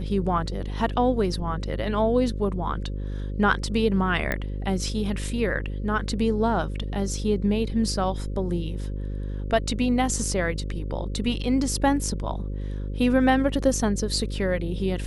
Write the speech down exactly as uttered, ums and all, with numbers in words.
he wanted, had always wanted, and always would want, not to be admired, as he had feared, not to be loved, as he had made himself believe, but to be necessary to people, to be indispensable. He remembered the sense of security he had